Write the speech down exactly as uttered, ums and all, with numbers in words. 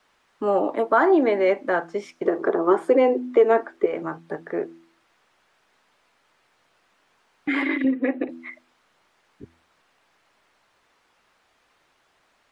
もうやっぱアニメで得た知識だから忘れてなくて全く。